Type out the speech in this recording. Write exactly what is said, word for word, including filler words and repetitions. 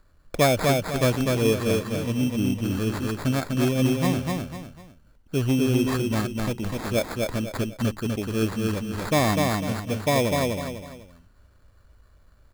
Classic pleasant way of indeed this cannot do any harm. So he should not petty threats attempt to mythical versions of the song as the following.